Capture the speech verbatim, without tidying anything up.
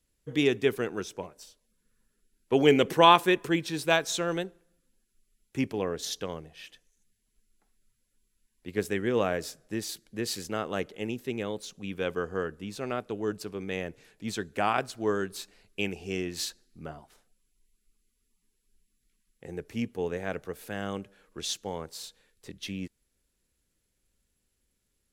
be a different response. But when the prophet preaches that sermon, people are astonished because they realize this, this is not like anything else we've ever heard. These are not the words of a man. These are God's words in his mouth. And the people, they had a profound response to Jesus.